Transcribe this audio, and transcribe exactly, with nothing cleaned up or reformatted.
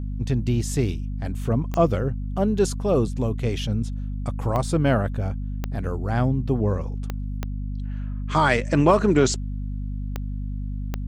Washington, D C, and from other undisclosed locations across America and around the world. Hi, and welcome to a